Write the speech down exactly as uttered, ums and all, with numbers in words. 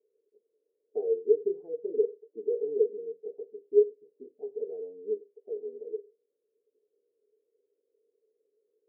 Bei so viel heißer Luft, die der Umweltminister fabriziert, ist die Erderwärmung nicht verwunderlich.